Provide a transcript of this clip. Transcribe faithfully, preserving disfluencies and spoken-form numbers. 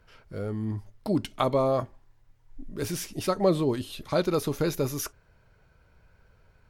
Ähm, gut, aber es ist, ich sag mal so, ich halte das so fest, dass es